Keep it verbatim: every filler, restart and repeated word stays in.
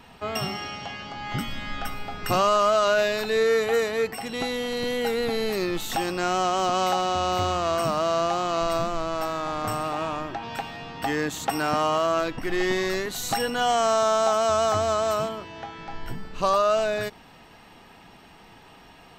Hare Krishna, Krishna Krishna, Hare